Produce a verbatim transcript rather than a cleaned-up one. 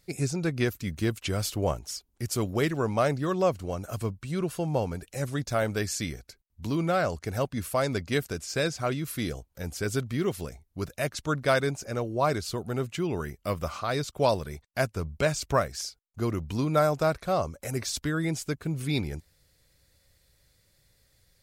isn't a gift you give just once. It's a way to remind your loved one of a beautiful moment every time they see it. Blue Nile can help you find the gift that says how you feel and says it beautifully, with expert guidance and a wide assortment of jewelry of the highest quality at the best price. Go to Blue Nile dot com and experience the convenience.